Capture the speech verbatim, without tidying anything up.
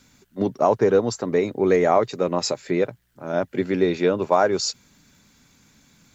alteramos também o layout da nossa feira, né, privilegiando vários